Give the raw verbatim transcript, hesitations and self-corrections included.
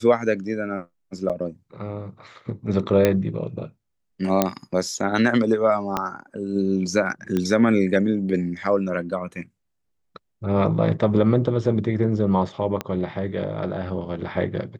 في واحدة جديدة نازلة قريب. اه ذكريات دي بقى والله. اه بس هنعمل ايه بقى مع الز... الزمن الجميل بنحاول نرجعه تاني. اه والله. طب لما انت مثلا بتيجي تنزل مع اصحابك ولا حاجة على القهوة ولا حاجة،